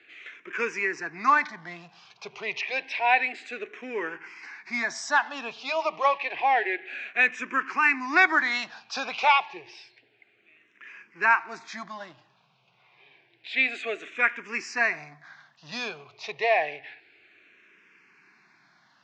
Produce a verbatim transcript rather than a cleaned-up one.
Because he has anointed me to preach good tidings to the poor. He has sent me to heal the brokenhearted and to proclaim liberty to the captives. That was Jubilee. Jesus was effectively saying, you today